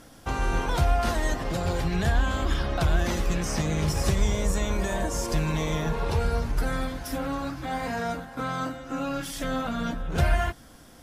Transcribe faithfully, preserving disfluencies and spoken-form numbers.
But now I can see seizing destiny. Welcome to my evolution.